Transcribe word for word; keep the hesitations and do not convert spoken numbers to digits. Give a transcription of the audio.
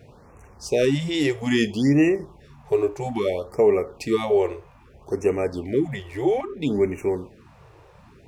sa yi e gure diine hono Touba Kaolack Tivaouane ko jamaji mawɗi joɗɗi goni toon